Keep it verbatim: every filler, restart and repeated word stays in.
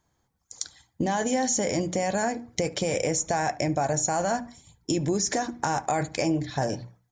Nadia se entera de que está embarazada y busca a Arcángel.